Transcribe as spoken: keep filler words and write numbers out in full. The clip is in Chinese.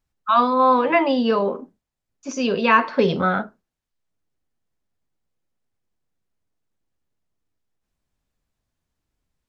哦，那你有就是有压腿吗？